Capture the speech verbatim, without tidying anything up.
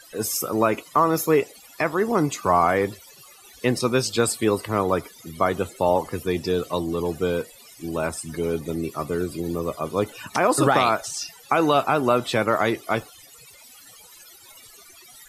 like, honestly, everyone tried. And so this just feels kind of like by default because they did a little bit less good than the others, even though the other, like, I also right. thought, I love, I love Cheddar. I, I,